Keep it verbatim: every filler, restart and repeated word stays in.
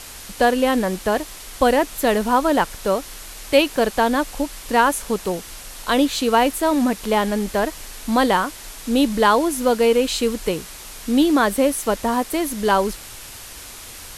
उतरल्यानंतर परत चढवावं लागतं, ते करताना खूप त्रास होतो आणि शिवायचं म्हटल्यानंतर मला, मी ब्लाऊज वगैरे शिवते, मी माझे स्वतःचेच ब्लाऊज